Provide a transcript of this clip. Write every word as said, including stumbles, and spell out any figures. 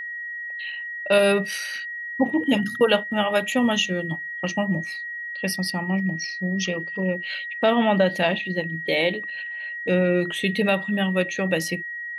Euh, pff, beaucoup qui aiment trop leur première voiture, moi je non, franchement je m'en fous. Très sincèrement, je m'en fous. J'ai aucun- j'ai pas vraiment d'attache vis-à-vis d'elle. Euh, que c'était ma première voiture, bah c'est